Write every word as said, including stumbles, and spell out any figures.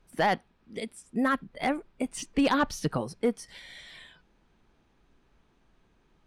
that it's not, it's the obstacles. It's